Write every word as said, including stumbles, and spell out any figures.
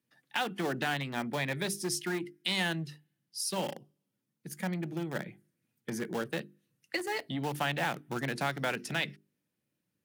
outdoor dining on Buena Vista Street, and Soul. It's coming to Blu-ray. Is it worth it? Is it? You will find out. We're going to talk about it tonight.